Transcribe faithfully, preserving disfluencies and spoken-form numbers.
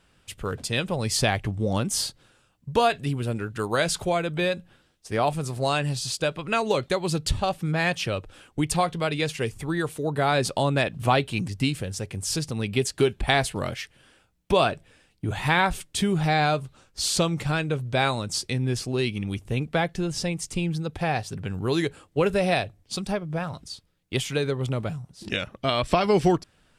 per attempt, only sacked once, but he was under duress quite a bit. So the offensive line has to step up. Now, look, that was a tough matchup. We talked about it yesterday. Three or four guys on that Vikings defense that consistently gets good pass rush. But you have to have some kind of balance in this league. And we think back to the Saints teams in the past that have been really good. What have they had? Some type of balance. Yesterday, there was no balance. Yeah. Uh, five oh four